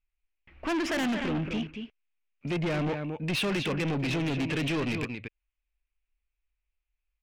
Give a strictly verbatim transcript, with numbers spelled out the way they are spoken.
Quando saranno pronti? Vediamo, di solito abbiamo bisogno di tre giorni per...